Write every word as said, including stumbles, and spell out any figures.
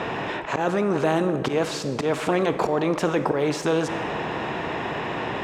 Having then gifts differing according to the grace that is